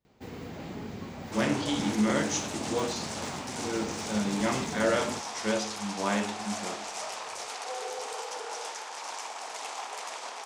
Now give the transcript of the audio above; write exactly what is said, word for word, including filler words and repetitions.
When he emerged, it was with a young Arab dressed in white and black.